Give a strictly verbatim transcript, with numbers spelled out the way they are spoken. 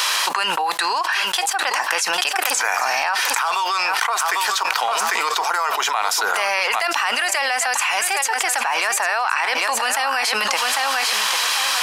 부분 모두 케첩으로 닦아주면 깨끗해질 네. 거예요. 다 먹은 플라스틱 케첩통 이것도 활용할 곳이 많았어요. 네, 일단 반으로 잘라서 잘 세척해서 말려서요. 아랫부분 사용하시면 되고 사용하시면 됩니다.